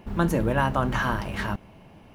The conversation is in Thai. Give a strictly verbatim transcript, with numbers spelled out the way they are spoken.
มันเสียเวลาตอนถ่ายครับ